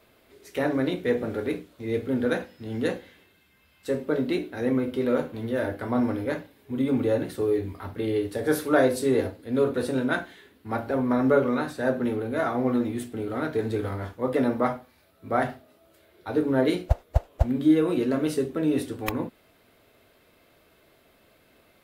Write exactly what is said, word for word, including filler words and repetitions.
Scan பண்ணி பே பண்ணுறது. இது எப்படின்றத நீங்கள் செக் பண்ணிவிட்டு அதே மாதிரி கீழே நீங்கள் கமெண்ட் பண்ணுங்கள். முடிய முடியாது. ஸோ அப்படி சக்ஸஸ்ஃபுல்லாக ஆயிடுச்சு, எந்த ஒரு பிரச்சனை இல்லைன்னா மற்ற நண்பர்கள்லாம் ஷேர் பண்ணி விடுங்க, அவங்களும் யூஸ் பண்ணிக்கிறாங்க, தெரிஞ்சுக்கிறாங்க. ஓகே நண்பா, பாய். அதுக்கு முன்னாடி இங்கேயும் எல்லாமே செட் பண்ணி வச்சுட்டு போகணும்.